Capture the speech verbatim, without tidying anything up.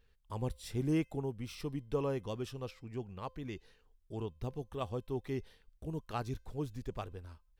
আমার ছেলে কোনও বিশ্ববিদ্যালয়ে গবেষণার সুযোগ না পেলে ওর অধ্যাপকরা হয়তো ওকে কোনও কাজের খোঁজ দিতে পারবে না।